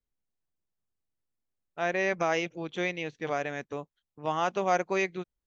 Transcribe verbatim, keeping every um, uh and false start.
अरे भाई पूछो ही नहीं उसके बारे में तो। वहां तो हर कोई एक दूसरे